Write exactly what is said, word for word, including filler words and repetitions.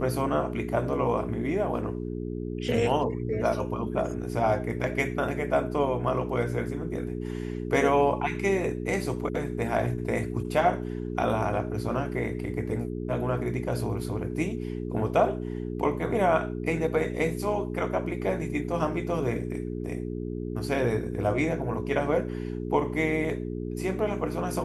persona aplicándolo a mi vida, bueno, ni Sí, modo, o sí, sea, lo puedo usar. O sea, ¿qué, ta- qué, ta- qué tanto malo puede ser, ¿sí me entiendes? Pero hay que, eso, pues, dejar, este, escuchar a, la- a las personas que, que, que tengan alguna crítica sobre, sobre ti como tal, porque mira, indepe- eso creo que aplica en distintos ámbitos de, de- de, no sé, de, de la vida, como lo quieras ver, porque siempre las personas son